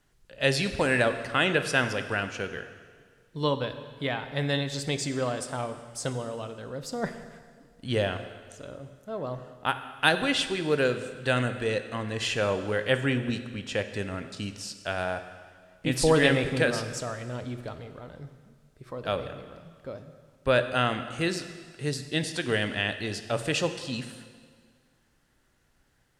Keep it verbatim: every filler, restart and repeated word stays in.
as you pointed out, kind of sounds like Brown Sugar. A little bit, yeah. And then it just makes you realize how similar a lot of their riffs are. Yeah. So, oh well. I, I wish we would have done a bit on this show where every week we checked in on Keith's uh, Before Instagram they make because, me run. Sorry, not You've Got Me Running. Before they oh, make yeah. me run. Go ahead. But um, his his Instagram at is official Keith.